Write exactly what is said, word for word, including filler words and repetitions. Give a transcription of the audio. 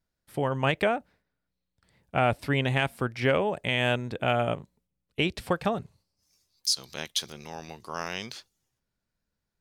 for Micah, uh, three and a half for Joe, and uh, eight for Kellen. So back to the normal grind.